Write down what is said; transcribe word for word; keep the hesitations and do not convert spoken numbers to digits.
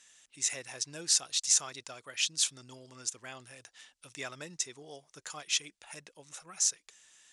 His head has no such decided digressions from the normal as the round head of the Alimentive or the kite-shaped head of the Thoracic.